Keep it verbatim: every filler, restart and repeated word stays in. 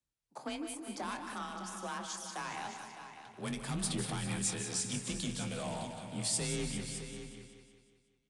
Quince.com slash style. When it comes to your finances, you think you've done it all. You've saved, you've